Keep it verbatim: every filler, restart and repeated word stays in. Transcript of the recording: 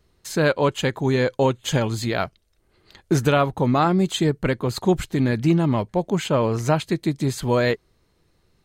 se očekuje od Chelsea. Zdravko Mamić je preko skupštine Dinama pokušao zaštititi svoje